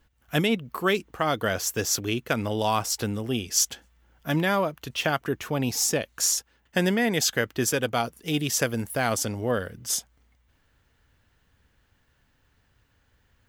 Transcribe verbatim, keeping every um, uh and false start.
I made great progress this week on The Lost and the Least. I'm now up to chapter twenty-six, and the manuscript is at about eighty-seven thousand words.